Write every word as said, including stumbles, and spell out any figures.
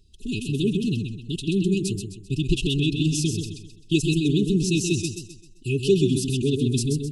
Great, from the very beginning. Not daring to answer. I think Pitchman may be his servant. He has had neither anything to say since. I'll kill you, you scoundrel, if you miss her.